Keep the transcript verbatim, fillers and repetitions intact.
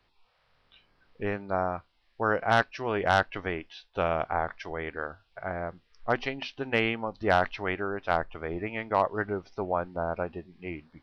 in uh, where it actually activates the actuator. Um, I changed the name of the actuator it's activating and got rid of the one that I didn't need,